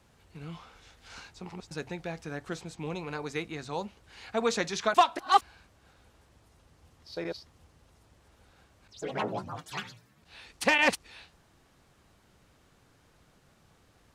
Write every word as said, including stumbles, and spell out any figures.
You know, sometimes I think back to that Christmas morning when I was eight years old. I wish I just got fucked up. Say this. Ted!